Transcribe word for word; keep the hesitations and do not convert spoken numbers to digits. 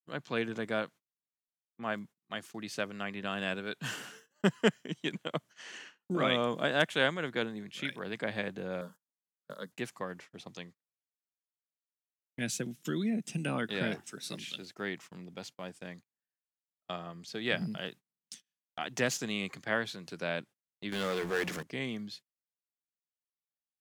I played it. I got my my forty-seven ninety-nine out of it. you know, Right. uh, I actually I might have gotten even Right. cheaper. I think I had uh, a gift card for something. Yeah, so for we had a ten dollar Yeah, credit for which something. is great from the Best Buy thing. Um, so yeah, Mhm. I, I Destiny in comparison to that, even though they're very different games,